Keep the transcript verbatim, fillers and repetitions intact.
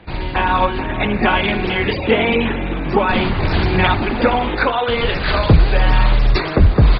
out, and I am here to stay right now, so don't call it a comeback.